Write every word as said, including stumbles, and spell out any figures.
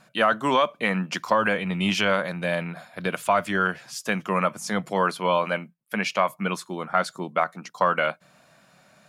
Yeah, I grew up in Jakarta, Indonesia, and then I did a five-year stint growing up in Singapore as well, and then finished off middle school and high school back in Jakarta.